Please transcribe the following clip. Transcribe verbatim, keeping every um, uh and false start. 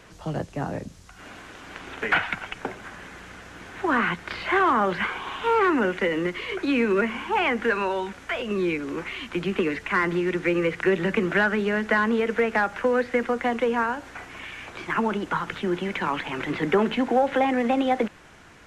Paulette Goddard. Please. Why, Charles Hamilton, you handsome old thing, you. Did you think it was kind of you to bring this good-looking brother of yours down here to break our poor, simple country house? Listen, I want to eat barbecue with you, Charles Hamilton, so don't you go philandering with any other...